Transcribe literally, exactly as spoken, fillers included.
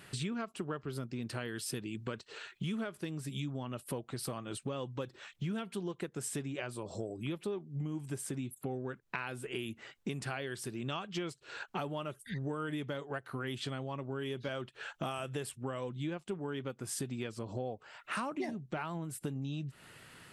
You have to represent the entire city, but you have things that you want to focus on as well. But you have to look at the city as a whole. You have to move the city forward as a entire city, not just I want to worry about recreation. I want to worry about uh, this road. You have to worry about the city as a whole. How do yeah. you balance the need